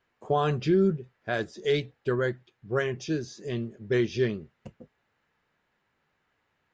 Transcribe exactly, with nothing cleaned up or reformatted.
Quanjude has eight direct branches in Beijing.